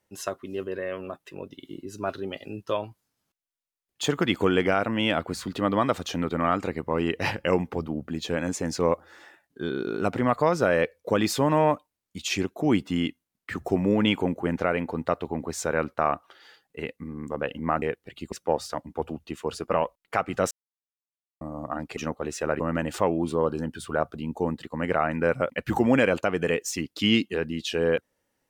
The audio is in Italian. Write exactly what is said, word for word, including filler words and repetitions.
quindi avere un attimo di smarrimento. Cerco di collegarmi a quest'ultima domanda facendotene un'altra che poi è un po' duplice, nel senso, la prima cosa è quali sono i circuiti più comuni con cui entrare in contatto con questa realtà? E mh, vabbè, immagino per chi sposta, un po' tutti forse, però capita uh, anche no, quale sia la come me ne fa uso, ad esempio sulle app di incontri come Grindr. È più comune in realtà vedere sì chi eh, dice